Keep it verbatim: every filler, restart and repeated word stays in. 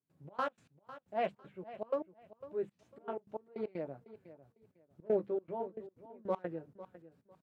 Esta chupão, depois estraram por banheira. Voltou, João, malha, malha, malha.